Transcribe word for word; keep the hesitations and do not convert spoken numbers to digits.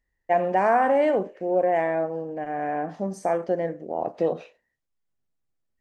andare oppure è un, eh, un salto nel vuoto?